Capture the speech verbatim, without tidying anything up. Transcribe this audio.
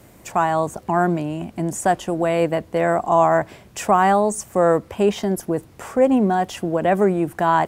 trials army in such a way that there are trials for patients with pretty much whatever you've got